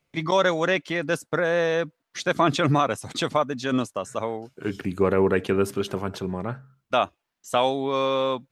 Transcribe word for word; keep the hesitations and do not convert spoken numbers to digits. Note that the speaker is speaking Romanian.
Grigore Ureche despre Ștefan cel Mare sau ceva de genul ăsta. Sau... Grigore Ureche despre Ștefan cel Mare? Da. Sau uh,